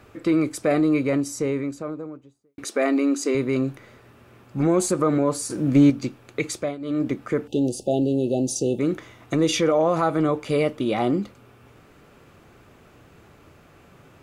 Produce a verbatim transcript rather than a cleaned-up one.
Expanding again, saving. Some of them will just say expanding, saving. Most of them will be de expanding, decrypting, expanding again, saving. And they should all have an OK at the end.